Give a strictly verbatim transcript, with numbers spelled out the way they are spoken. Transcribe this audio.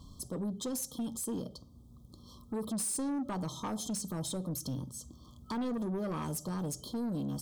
but we just can't see it. We're consumed by the harshness of our circumstance, unable to realize God is carrying us